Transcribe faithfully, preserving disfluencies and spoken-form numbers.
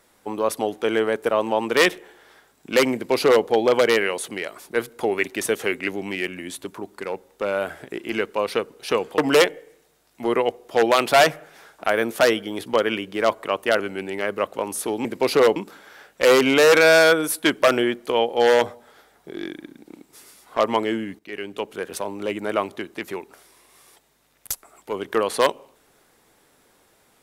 om du har smolt eller veteranvandrer. Lengde på sjøoppholdet varierer også mye. Det påvirker selvfølgelig hvor mye lus du plukker opp eh, i løpet av sjø, sjøoppholdet. Hvor oppholder den seg er en feiging som bare ligger akkurat i elvemunninga i brakkvannssonen. Lengde på sjøoppholdet. Eller eh, stuper den ut og, og uh, har mange uker rundt oppdrettsanleggene langt ute i fjorden. Påvirker det også.